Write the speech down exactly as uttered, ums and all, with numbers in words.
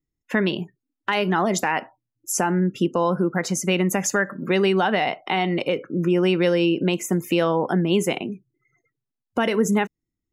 for me. I acknowledge that some people who participate in sex work really love it and it really, really makes them feel amazing. But it was never